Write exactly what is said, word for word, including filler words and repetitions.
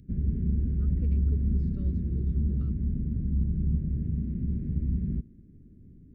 Market and cook food stalls will also go up.